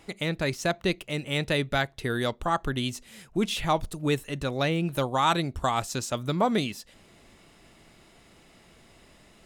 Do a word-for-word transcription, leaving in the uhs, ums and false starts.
antiseptic and antibacterial properties, which helped with delaying the rotting process of the mummies.